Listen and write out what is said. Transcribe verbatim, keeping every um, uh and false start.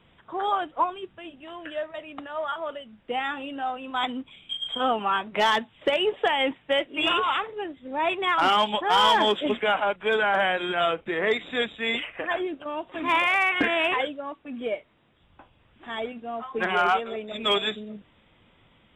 Of course, only for you. You already know I hold it down. You know, you might. Oh my God, say something, sissy. No, I'm just right now. I, am, I almost forgot how good I had it out there. Hey, sissy. How you gonna forget? Hey. How you gonna forget? How you gonna forget? Nah, you know this.